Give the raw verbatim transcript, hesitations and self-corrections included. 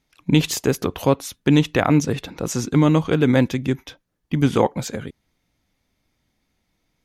Nichtsdestotrotz bin ich der Ansicht, dass es immer noch Elemente gibt, die Besorgnis erregen.